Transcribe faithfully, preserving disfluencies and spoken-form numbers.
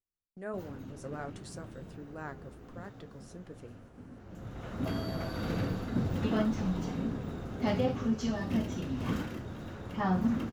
No one was allowed to suffer through lack of practical sympathy. 이번 정류장은 다대 부르주아 아파트입니다. 다음은